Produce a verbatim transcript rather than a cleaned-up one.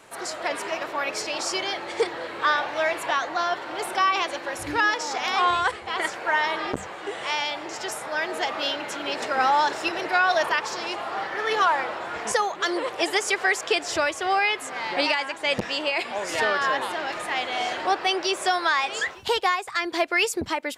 She pretends to be like a foreign exchange student, um, learns about love from this guy, has a first crush, and best friend, and just learns that being a teenage girl, a human girl, is actually really hard. So, um, is this your first Kids' Choice Awards? Yeah. Are you guys excited to be here? Oh, yeah, so excited. so excited. Well, thank you so much. Hey guys, I'm Piper Reese from Piper's